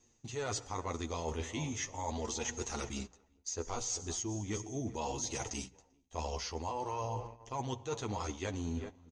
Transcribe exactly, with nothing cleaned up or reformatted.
که از پروردگار خیش آمرزش بطلبید، سپس به سوی او بازگردید تا شما را تا مدت معینی